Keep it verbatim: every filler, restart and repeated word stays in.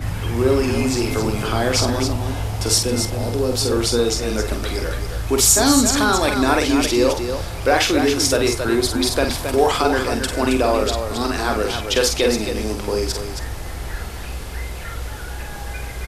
really easy for when you hire someone to spin up all the web services in their computer, which sounds kind of like not a huge deal, but actually we did the study at Cruise. We spent four hundred twenty dollars on average just getting a new employees.